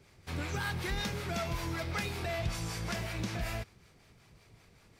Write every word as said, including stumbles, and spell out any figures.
The rock and roll, bring me, bring me.